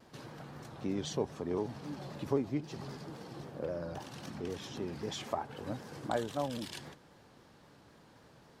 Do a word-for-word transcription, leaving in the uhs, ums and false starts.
que sofreu, que foi vítima é, desse, desse fato, né? Mas não...